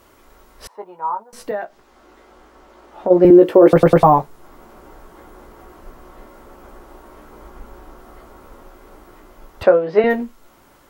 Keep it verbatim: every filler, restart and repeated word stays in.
sitting on the step, holding the torso tall. Toes in,